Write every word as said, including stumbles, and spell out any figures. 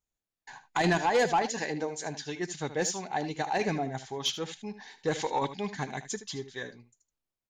Eine Reihe weiterer Änderungsanträge zur Verbesserung einiger allgemeiner Vorschriften der Verordnung kann akzeptiert werden.